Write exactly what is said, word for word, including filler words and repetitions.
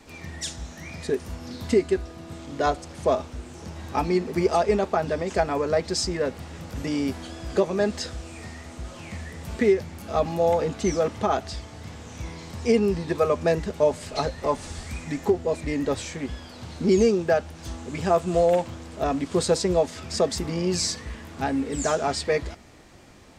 to take it that far. I mean, we are in a pandemic, and I would like to see that the government play a more integral part in the development of, uh, of the cope of the industry, meaning that we have more um, the processing of subsidies, and in that aspect